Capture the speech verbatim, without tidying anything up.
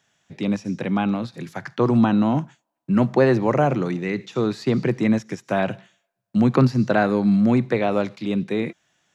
que tienes entre manos, el factor humano, no puedes borrarlo y de hecho siempre tienes que estar muy concentrado, muy pegado al cliente